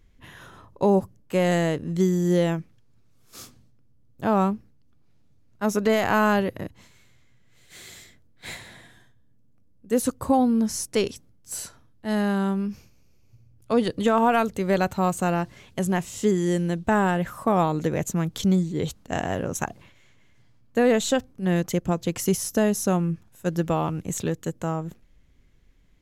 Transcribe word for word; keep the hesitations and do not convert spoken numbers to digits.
Och eh, vi... Ja. Alltså det är... Det är så konstigt. Um, och jag har alltid velat ha så här, en sån här fin bärsjal, du vet, som man knyter och så här. Det har jag köpt nu till Patriks syster som födde barn i slutet av